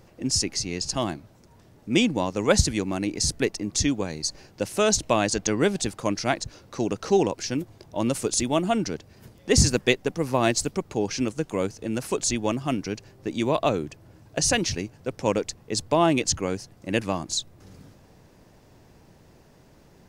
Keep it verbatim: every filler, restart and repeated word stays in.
in six years' time. Meanwhile, the rest of your money is split in two ways. The first buys a derivative contract called a call option on the F T S E one hundred. This is the bit that provides the proportion of the growth in the F T S E one hundred that you are owed. Essentially, the product is buying its growth in advance.